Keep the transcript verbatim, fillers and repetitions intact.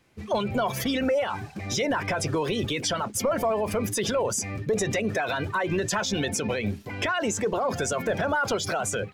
Und noch viel mehr. Je nach Kategorie geht's schon ab zwölf Euro fünfzig los. Bitte denkt daran, eigene Taschen mitzubringen. Kalis Gebrauchtes auf der Permatostraße.